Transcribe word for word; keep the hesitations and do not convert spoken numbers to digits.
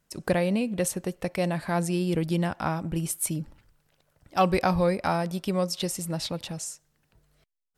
z Ukrajiny, kde se teď také nachází její rodina a blízcí. Albi, ahoj a díky moc, že jsi našla čas.